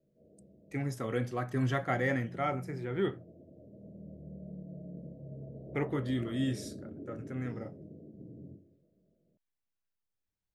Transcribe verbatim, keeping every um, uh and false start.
Tem um restaurante lá que tem um jacaré na entrada, não sei se você já viu. Crocodilo, isso, cara. Tava tentando lembrar.